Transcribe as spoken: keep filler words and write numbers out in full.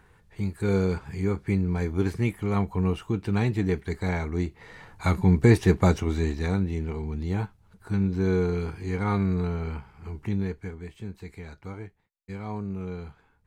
fiindcă eu, fiind mai vârstnic, l-am cunoscut înainte de plecarea lui, acum peste patruzeci de ani, din România, când era în, în plină efervescență creatoare. Era un